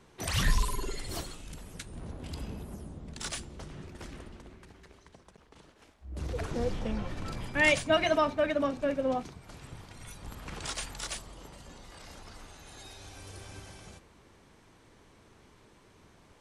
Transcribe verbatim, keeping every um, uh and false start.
Alright, go get the boss, go get the boss, go get the boss.